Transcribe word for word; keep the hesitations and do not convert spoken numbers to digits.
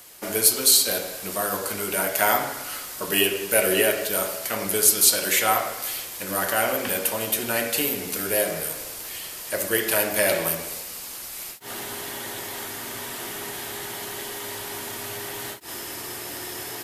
Visit us at navarro canoe dot com, or be it better yet, uh, come and visit us at our shop in Rock Island at twenty-two nineteen third Avenue. Have a great time paddling.